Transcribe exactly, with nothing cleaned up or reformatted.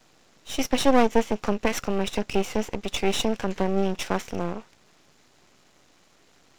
She specializes in complex commercial cases, arbitration, company and trust law.